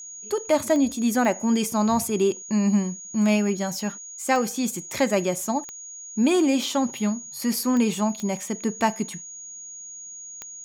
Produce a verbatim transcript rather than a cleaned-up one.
Toute personne utilisant la condescendance et les mm-hmm, mais oui bien sûr, ça aussi c'est très agaçant. Mais les champions, ce sont les gens qui n'acceptent pas que tu